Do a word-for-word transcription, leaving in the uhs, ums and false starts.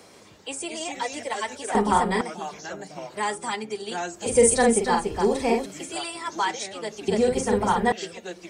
इसीलिए अधिक राहत की संभावना नहीं। राजधानी दिल्ली इस सिस्टम से काफी दूर है, इसीलिए यहाँ बारिश की गतिविधियों की संभावना